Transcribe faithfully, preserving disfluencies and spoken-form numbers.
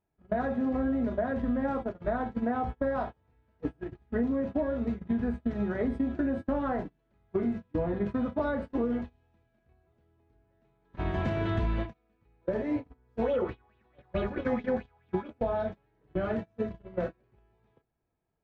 Imagine learning, imagine math, and imagine math fast. It's extremely important that you do this during your asynchronous time. Please join me for the flag salute. Ready? Salute. Pledge allegiance to the flag of the United States of America.